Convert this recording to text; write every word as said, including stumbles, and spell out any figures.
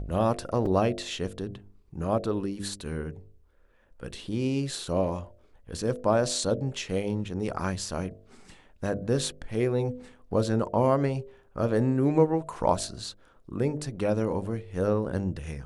Not a light shifted, not a leaf stirred, but he saw, as if by a sudden change in the eyesight, that this paling was an army of innumerable crosses linked together over hill and dale.